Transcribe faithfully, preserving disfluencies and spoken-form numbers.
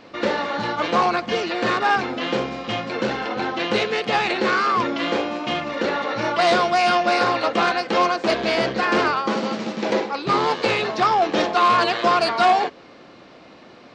I'm gonna kill you, lover. You did me dirty now. Well, well, well, nobody's gonna set me down. A long King Jones is starting for the door.